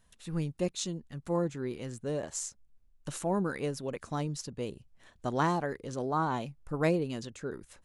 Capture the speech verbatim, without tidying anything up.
between fiction and forgery is this. The former is what it claims to be. The latter is a lie parading as a truth.